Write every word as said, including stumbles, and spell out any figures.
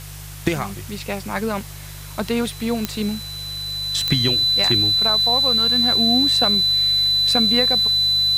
Det har vi. Vi skal have snakket om. Og det er jo Spion Timo. Spion Timo. Ja, for der er jo foregået noget den her uge, som, som virker